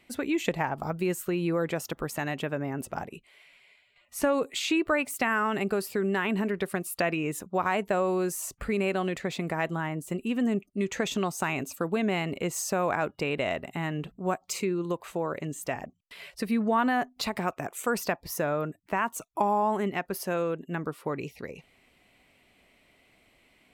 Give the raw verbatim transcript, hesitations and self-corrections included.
is what you should have. Obviously, you are just a percentage of a man's body. So she breaks down and goes through nine hundred different studies why those prenatal nutrition guidelines and even the nutritional science for women is so outdated and what to look for instead. So if you want to check out that first episode, that's all in episode number forty-three.